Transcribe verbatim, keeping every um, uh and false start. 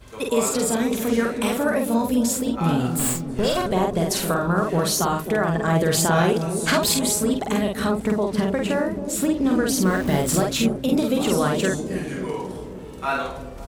is designed for your ever-evolving sleep needs. Need a bed that's firmer or softer on either side? Helps you sleep at a comfortable temperature? Sleep Number smart beds let you individualize your...